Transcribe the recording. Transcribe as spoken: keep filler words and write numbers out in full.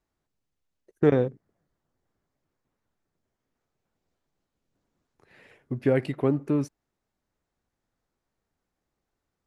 É. O pior é que quando tu...